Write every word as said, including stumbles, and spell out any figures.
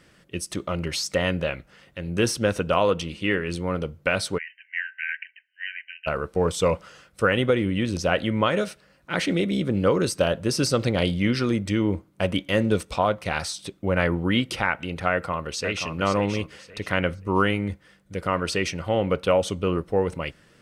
It's to understand them. And this methodology here is one of the best ways to mirror back and to really build that rapport. So for anybody who uses that, you might have actually maybe even noticed that this is something I usually do at the end of podcasts when I recap the entire conversation, conversation not only conversation. to kind of bring the conversation home, but to also build rapport with my